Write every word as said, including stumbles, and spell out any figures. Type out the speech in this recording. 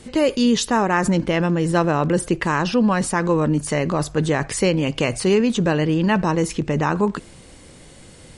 I šta o raznim temama iz ove oblasti kažu, moja sagovornica je gospođa Ksenija Kecojević, balerina, baletski pedagog.